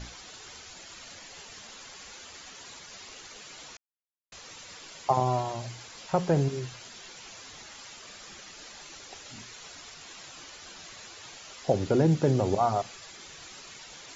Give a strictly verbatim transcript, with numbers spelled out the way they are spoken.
อ่าถ้าเป็นผมจะเล่นเป็นแบบว่า